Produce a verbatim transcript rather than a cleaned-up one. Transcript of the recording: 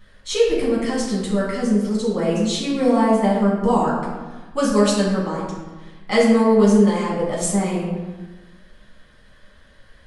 She had become accustomed to her cousin's little ways, and she realized that her bark was worse than her bite, as Nora was in the habit of saying.